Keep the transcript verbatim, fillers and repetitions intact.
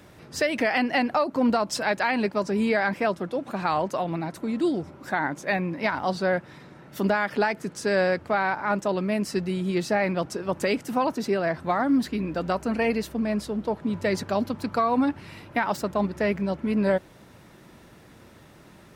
Zeker, en, en ook omdat uiteindelijk wat er hier aan geld wordt opgehaald allemaal naar het goede doel gaat. En ja, als er vandaag lijkt het uh, qua aantallen mensen die hier zijn wat, wat tegen te vallen. Het is heel erg warm. Misschien dat dat een reden is voor mensen om toch niet deze kant op te komen. Ja, als dat dan betekent dat minder